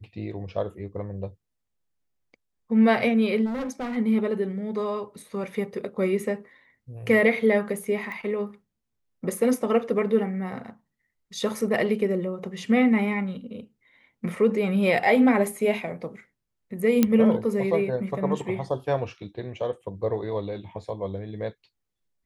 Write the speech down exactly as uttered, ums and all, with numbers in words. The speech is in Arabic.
كتير ومش عارف ايه وكلام من ده. هما يعني اللي انا بسمع عنها ان هي بلد الموضة، الصور فيها بتبقى كويسة مم. كرحلة وكسياحة حلوة. بس انا استغربت برضو لما الشخص ده قال لي كده، اللي هو طب اشمعنى يعني؟ المفروض يعني هي قايمة على السياحة يعتبر، ازاي يهملوا اه نقطة زي اصلا ديت كانت ما فاكره يهتموش برضه كان بيها؟ حصل فيها مشكلتين، مش عارف فجروا ايه ولا ايه اللي حصل ولا مين اللي مات.